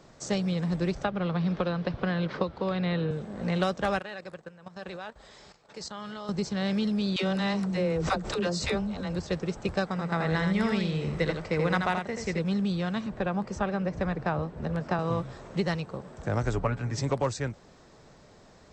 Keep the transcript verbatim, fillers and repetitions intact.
seis millones de turistas, pero lo más importante es poner el foco en, el, en la otra barrera que pretendemos derribar, que son los diecinueve mil millones de facturación en la industria turística cuando acabe el año, y de los que buena parte, siete mil millones, esperamos que salgan de este mercado, del mercado británico. Además que supone el treinta y cinco por ciento